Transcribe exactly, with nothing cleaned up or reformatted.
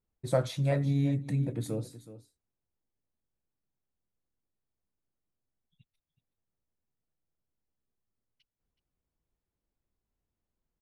E só tinha ali trinta pessoas.